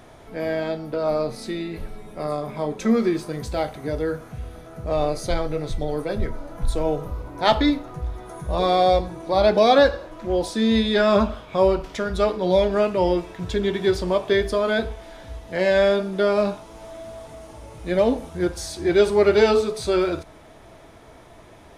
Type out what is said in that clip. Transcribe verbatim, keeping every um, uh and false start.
and uh, see uh, how two of these things stacked together uh, sound in a smaller venue. So happy, um, glad I bought it. We'll see uh, how it turns out in the long run. I'll continue to give some updates on it, and uh, you know, it's it is what it is. It's a